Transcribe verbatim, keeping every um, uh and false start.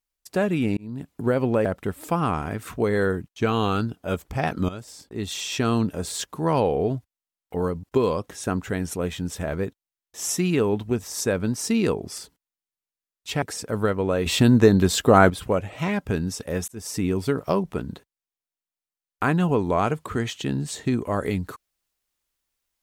studying Revelation chapter five, where John of Patmos is shown a scroll, or a book, some translations have it, sealed with seven seals. Chapter of Revelation then describes what happens as the seals are opened. I know a lot of Christians who are in